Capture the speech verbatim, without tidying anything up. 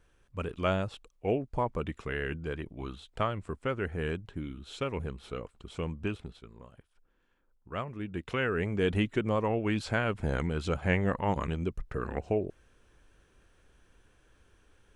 But at last old Papa declared that it was time for Featherhead to settle himself to some business in life, roundly declaring that he could not always have him as a hanger-on in the paternal hole.